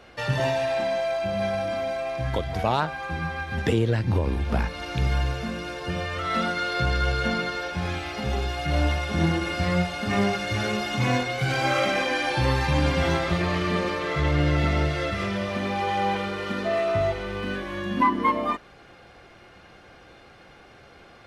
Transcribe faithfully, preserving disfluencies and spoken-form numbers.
Kot dva bela goluba.